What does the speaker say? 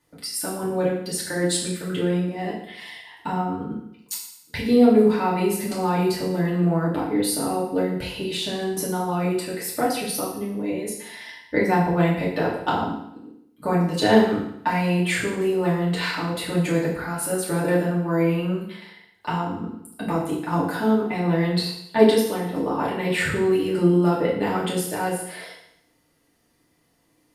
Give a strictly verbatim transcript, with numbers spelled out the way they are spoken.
someone would have discouraged me from doing it. Um, picking up new hobbies can allow you to learn more about yourself, learn patience, and allow you to express yourself in new ways. For example, when I picked up um, going to the gym, I truly learned how to enjoy the process rather than worrying um, about the outcome. I learned, I just learned a lot, and I truly love it now, just as